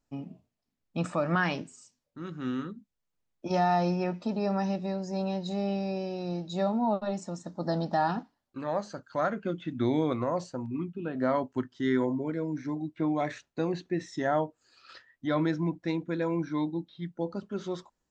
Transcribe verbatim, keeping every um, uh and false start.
informais. Uhum. E aí eu queria uma reviewzinha de, de Omori, se você puder me dar. Nossa, claro que eu te dou. Nossa, muito legal, porque o Amor é um jogo que eu acho tão especial e ao mesmo tempo ele é um jogo que poucas pessoas